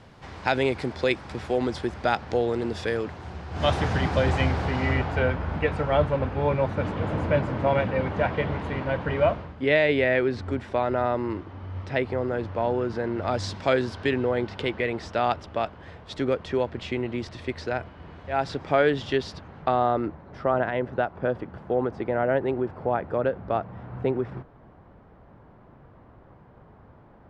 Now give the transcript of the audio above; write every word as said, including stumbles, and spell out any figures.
having a complete performance with bat, ball and in the field. Must be pretty pleasing for you to get some runs on the board and also spend some time out there with Jack Edwards, who you know pretty well. Yeah, yeah, it was good fun um, taking on those bowlers, and I suppose it's a bit annoying to keep getting starts, but still got two opportunities to fix that. Yeah, I suppose just um, trying to aim for that perfect performance again. I don't think we've quite got it, but I think we've